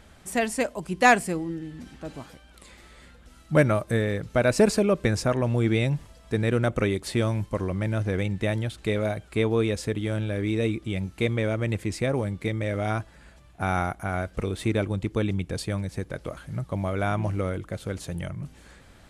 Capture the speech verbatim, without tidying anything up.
hacerse o quitarse un tatuaje? Bueno, eh, para hacérselo, pensarlo muy bien, tener una proyección por lo menos de veinte años, qué, va, qué voy a hacer yo en la vida y, y en qué me va a beneficiar o en qué me va a, a producir algún tipo de limitación ese tatuaje, ¿no? Como hablábamos lo del caso del señor, ¿no?